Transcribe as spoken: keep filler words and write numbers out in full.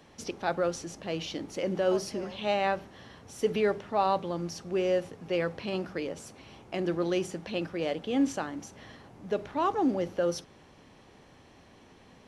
cystic fibrosis patients and those okay. who have severe problems with their pancreas and the release of pancreatic enzymes. The problem with those